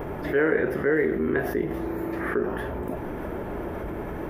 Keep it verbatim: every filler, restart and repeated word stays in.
It's very, it's a very messy fruit.